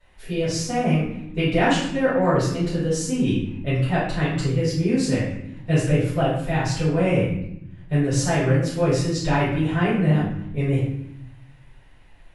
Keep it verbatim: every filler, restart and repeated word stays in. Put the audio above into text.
Fierce sang, they dashed their oars into the sea and kept time to his music as they fled fast away. And the sirens' voices died behind them in the